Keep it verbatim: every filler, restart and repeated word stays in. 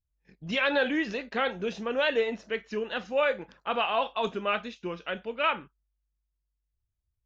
Die Analyse kann durch manuelle Inspektion erfolgen, aber auch automatisch durch ein Programm.